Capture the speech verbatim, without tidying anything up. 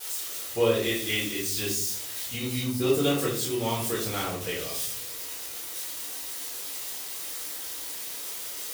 But it, it it's just, you, you built it up for too long for it to not have a payoff.